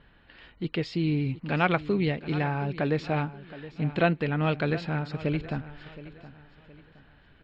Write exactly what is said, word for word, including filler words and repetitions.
y que si ganar la Zubia y la alcaldesa entrante, la nueva alcaldesa socialista,